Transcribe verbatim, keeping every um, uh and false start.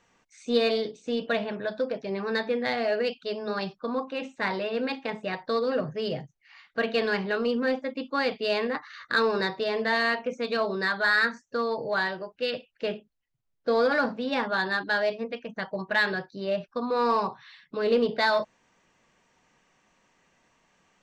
Si el, si por ejemplo tú que tienes una tienda de bebé que no es como que sale mercancía todos los días, porque no es lo mismo este tipo de tienda a una tienda, qué sé yo, un abasto o algo que, que todos los días van a, va a haber gente que está comprando. Aquí es como muy limitado.